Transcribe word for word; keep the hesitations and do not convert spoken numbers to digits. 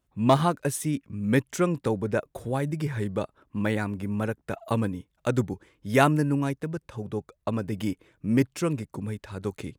ꯃꯍꯥꯛ ꯑꯁꯤ ꯃꯤꯇ꯭ꯔꯪ ꯇꯧꯕꯗ ꯈ꯭ꯋꯥꯏꯗꯒꯤ ꯍꯩꯕ ꯃꯌꯥꯝꯒꯤ ꯃꯔꯛꯇ ꯑꯃꯅꯤ꯫ ꯑꯗꯨꯕꯨ ꯌꯥꯝꯅ ꯅꯨꯡꯉꯥꯏꯇꯕ ꯊꯧꯗꯣꯛ ꯑꯃꯗꯒꯤ ꯃꯤꯇ꯭ꯔꯪꯒꯤ ꯀꯨꯝꯍꯩ ꯊꯥꯗꯣꯛꯈꯤ꯫